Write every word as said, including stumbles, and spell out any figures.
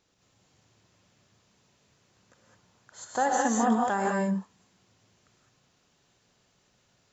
стася мар тайм